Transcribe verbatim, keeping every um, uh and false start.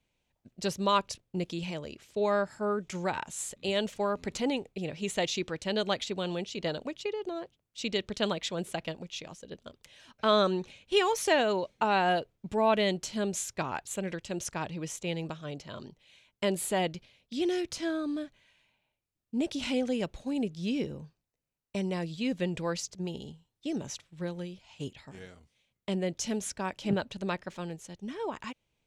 just mocked Nikki Haley for her dress and for pretending, you know, he said she pretended like she won when she didn't, which she did not. She did pretend like she won second, which she also did not. Um, he also uh, brought in Tim Scott, Senator Tim Scott, who was standing behind him, and said, you know, Tim, Nikki Haley appointed you, and now you've endorsed me. You must really hate her. Yeah. And then Tim Scott came up to the microphone and said, no, I